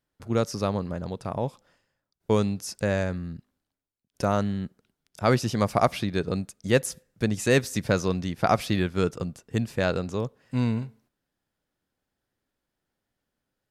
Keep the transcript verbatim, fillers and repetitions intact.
Bruder zusammen und meiner Mutter auch. Und ähm, dann habe ich dich immer verabschiedet und jetzt bin ich selbst die Person, die verabschiedet wird und hinfährt und so. Mhm.